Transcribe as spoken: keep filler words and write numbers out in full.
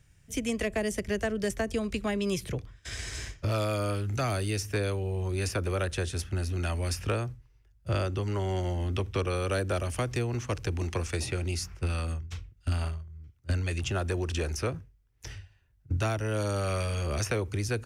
dintre care secretarul de stat e un pic mai ministru. Uh, da, este, o, este adevărat ceea ce spuneți dumneavoastră. Uh, domnul doctor Raed Arafat e un foarte bun profesionist uh, uh, în medicina de urgență, dar uh, asta e o criză